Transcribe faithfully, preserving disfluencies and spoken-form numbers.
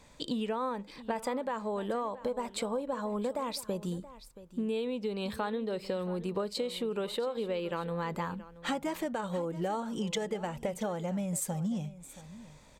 ایران، وطن بهاءالله، به بچه‌های بهاءالله درس بدی. نمیدونین خانم دکتر مودی با چه شور و شوقی به ایران اومدم. هدف بهاءالله ایجاد وحدت عالم انسانیه.